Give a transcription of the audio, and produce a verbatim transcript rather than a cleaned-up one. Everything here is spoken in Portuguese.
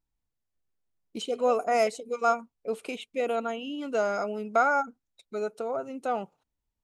E chegou, é, chegou lá, eu fiquei esperando ainda o embarque, coisa toda, então.